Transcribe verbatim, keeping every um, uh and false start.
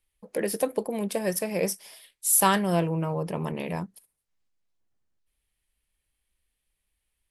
pero eso tampoco muchas veces es sano de alguna u otra manera.